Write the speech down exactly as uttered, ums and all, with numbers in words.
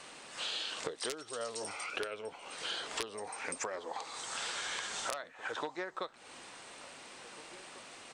Right there's razzle, dazzle, frizzle, and frazzle. Alright, let's go get it cooked.